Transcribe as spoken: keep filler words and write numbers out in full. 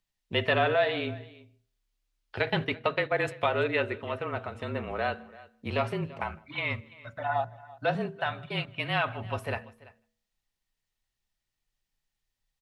Literal hay, creo que en TikTok hay varias parodias de cómo hacer una canción de Morat y lo hacen tan bien, o sea, lo hacen tan bien que nada, pues, pues, será.